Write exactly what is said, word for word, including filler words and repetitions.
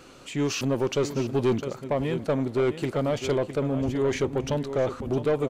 już w nowoczesnych budynkach. Pamiętam, gdy kilkanaście lat temu mówiło się o początkach budowy